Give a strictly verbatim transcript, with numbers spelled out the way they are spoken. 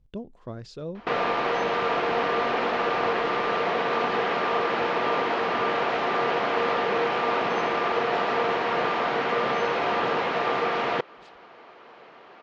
Don't cry so.